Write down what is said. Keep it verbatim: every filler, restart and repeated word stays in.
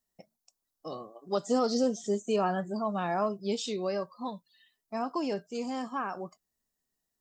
呃，我之后就是实习完了之后嘛，然后也许我有空，然后过后有机会的话，我